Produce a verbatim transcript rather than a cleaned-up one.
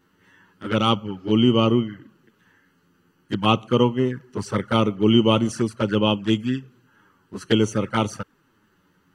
अगर आप गोली बारूद की बात करोगे तो सरकार गोलीबारी से उसका जवाब देगी, उसके लिए सरकार